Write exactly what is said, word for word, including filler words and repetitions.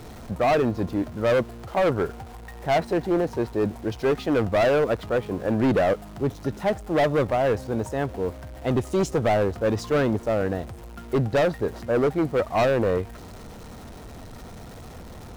Broad Institute developed CARVR, Cas thirteen assisted restriction of viral expression and readout, which detects the level of virus within a sample and defeats the virus by destroying its R N A. It does this by looking for R N A